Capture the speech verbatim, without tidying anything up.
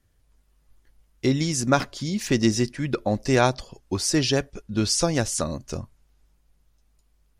Élise Marquis fait des études en théâtre au cégep de Saint-Hyacinthe.